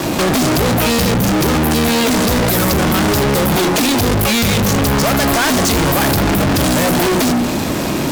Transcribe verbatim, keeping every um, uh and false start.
Bota a cara, tio, vai.